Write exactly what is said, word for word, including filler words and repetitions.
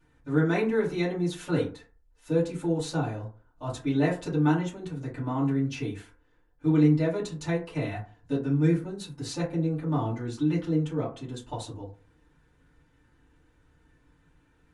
The remainder of the enemy's fleet, thirty-four sail, are to be left to the management of the Commander-in-Chief, who will endeavour to take care that the movements of the second-in-command are as little interrupted as possible.